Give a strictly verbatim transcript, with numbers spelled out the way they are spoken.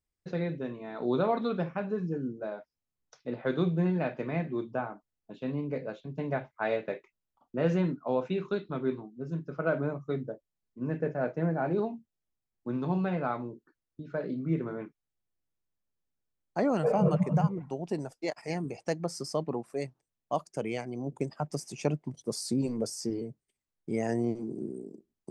كويسة جدا يعني. وده برضو اللي بيحدد ال- الحدود بين الاعتماد والدعم. عشان ينجح عشان تنجح في حياتك، لازم هو في خيط ما بينهم، لازم تفرق بين الخيط ده، ان انت تعتمد عليهم وان هم يدعموك. في فرق كبير ما بينهم. ايوه انا فاهمك. دعم الضغوط النفسيه احيانا بيحتاج بس صبر وفهم اكتر، يعني ممكن حتى استشاره مختصين، بس يعني